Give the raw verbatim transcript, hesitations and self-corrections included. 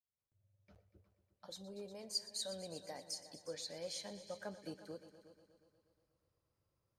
Els moviments són limitats i posseeixen poca amplitud.